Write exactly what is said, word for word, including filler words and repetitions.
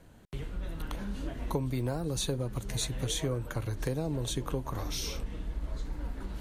Combinà la seva participació en carretera amb el ciclocròs.